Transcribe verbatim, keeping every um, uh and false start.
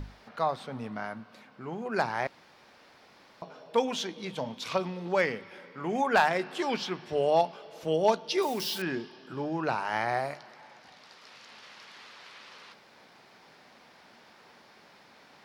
告诉你们，如来都是一种称谓，如来就是佛，佛就是如来。